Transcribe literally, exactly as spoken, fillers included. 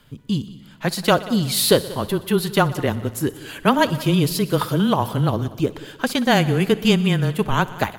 益还是叫益盛、哦、就就是这样子两个字。然后它以前也是一个很老很老的店，它现在有一个店面呢，就把它改